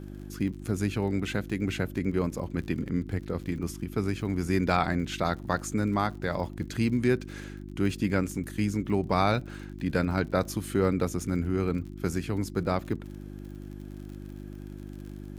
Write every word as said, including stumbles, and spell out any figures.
Industrieversicherungen beschäftigen, beschäftigen wir uns auch mit dem Impact auf die Industrieversicherung. Wir sehen da einen stark wachsenden Markt, der auch getrieben wird durch die ganzen Krisen global, die dann halt dazu führen, dass es einen höheren Versicherungsbedarf gibt.